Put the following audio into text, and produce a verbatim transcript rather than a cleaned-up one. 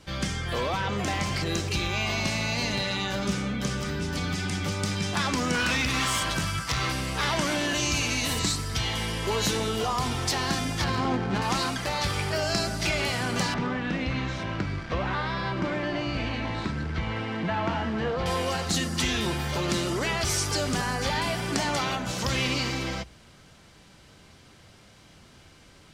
Oh, I'm back again. I'm released, I'm released. Was a long time out, now I'm back again. I'm released, oh I'm released. Now I know what to do for the rest of my life. Now I'm free.